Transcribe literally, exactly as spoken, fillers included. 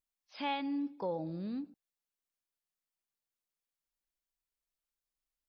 千拱